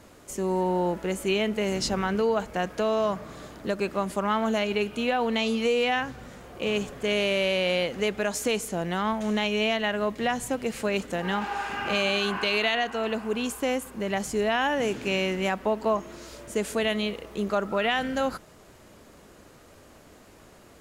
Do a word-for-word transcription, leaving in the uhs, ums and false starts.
Su presidente desde Yamandú hasta todo lo que conformamos la directiva, una idea este, de proceso, ¿no? Una idea a largo plazo que fue esto, ¿no? Eh, integrar a todos los gurises de la ciudad, de que de a poco se fueran ir incorporando.